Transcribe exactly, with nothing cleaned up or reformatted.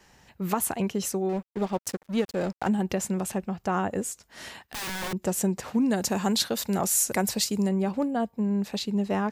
was eigentlich so überhaupt zirkulierte, anhand dessen, was halt noch da ist. Das sind hunderte Handschriften aus ganz verschiedenen Jahrhunderten, verschiedene Werke,